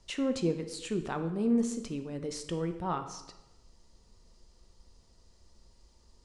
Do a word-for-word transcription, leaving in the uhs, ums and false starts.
surety of its truth, I will name the city where this story passed.